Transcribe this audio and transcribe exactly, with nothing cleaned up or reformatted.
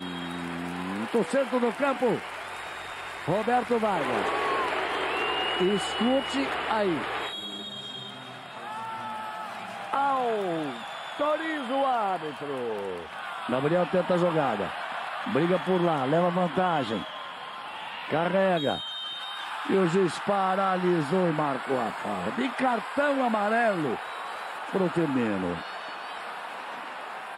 Do centro do campo. Roberto Vargas. Escute aí. Autoriza o árbitro. Gabriel tenta a jogada. Briga por lá, leva vantagem. Carrega. E o juiz paralisou e marcou a falta. E cartão amarelo pro Firmino.